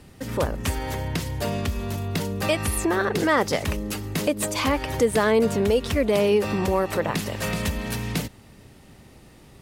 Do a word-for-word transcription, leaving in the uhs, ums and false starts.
Flows. It's not magic. It's tech designed to make your day more productive.